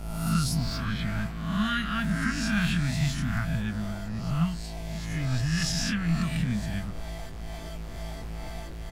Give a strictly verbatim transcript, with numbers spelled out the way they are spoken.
I, I'm pretty certain that history happened everywhere, and it's not. History was necessarily documented everywhere.